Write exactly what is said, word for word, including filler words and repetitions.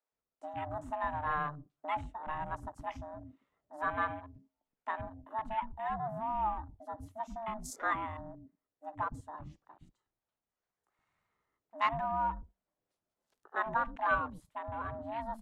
die Emotionale nicht oder was dazwischen, sondern dann hört ihr irgendwo so zwischen den Zeilen, wie Gott zu euch spricht. Wenn du an Gott glaubst, wenn du an Jesus